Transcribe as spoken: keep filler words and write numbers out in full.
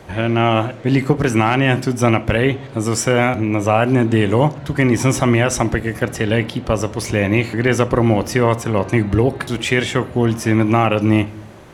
Na veliko priznanje tudi za naprej, za vse na zadnje delo. Tukaj nisem sam jaz, ampak je kar cela ekipa zaposlenih. Gre za promocijo celotnih blok v širši okolici, mednarodni